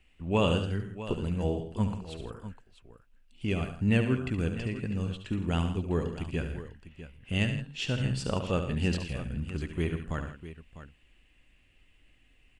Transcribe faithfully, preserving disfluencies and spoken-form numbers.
It was her footling old uncle's work. He ought never to have taken those two round the world together, and shut himself up in his cabin for the greater part of it.